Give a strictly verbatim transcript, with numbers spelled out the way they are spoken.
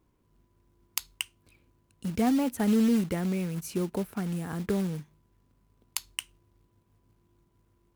Ìdá mẹ́ta nínú ìdá mẹ́rin tí ọgọ́fà ní àádọ́rùn-ún.